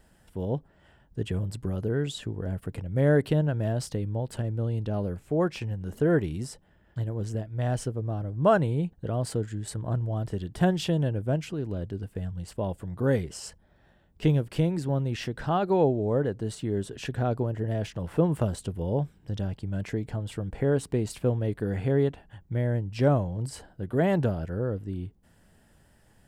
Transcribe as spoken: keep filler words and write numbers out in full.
The Jones brothers, who were African-American, amassed a multi-million dollar fortune in the thirties, and it was that massive amount of money that also drew some unwanted attention and eventually led to the family's fall from grace. King of Kings won the Chicago Award at this year's Chicago International Film Festival. The documentary comes from Paris-based filmmaker Harriet Marin Jones, the granddaughter of the